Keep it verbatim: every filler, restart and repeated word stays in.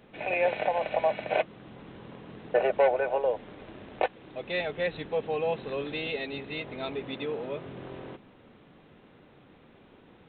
Clear, come on, come on. Sweeper boleh follow. Okay, okay, sweeper follow slowly and easy. Tinggal ambil video, over.